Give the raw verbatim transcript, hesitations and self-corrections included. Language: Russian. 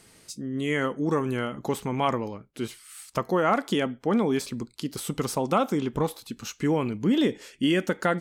не уровня Космо Марвела. То есть в такой арке я бы понял, если бы какие-то суперсолдаты или просто типа шпионы были, и это как